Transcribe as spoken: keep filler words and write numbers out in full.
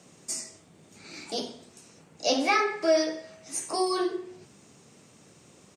Example, school,